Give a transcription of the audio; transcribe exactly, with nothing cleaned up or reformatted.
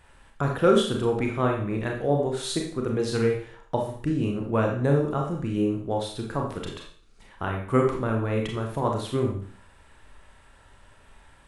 I closed the door behind me and almost sick with the misery of being where no other being was to comfort it, I groped my way to my father's room.